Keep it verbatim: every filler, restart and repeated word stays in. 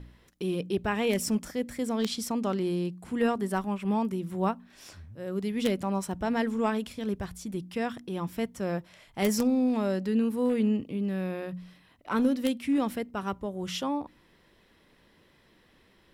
Et, et pareil, elles sont très, très enrichissantes dans les couleurs, des arrangements, des voix. Euh, au début, j'avais tendance à pas mal vouloir écrire les parties des chœurs. Et en fait, euh, elles ont euh, de nouveau une, une, euh, un autre vécu en fait, par rapport au chant.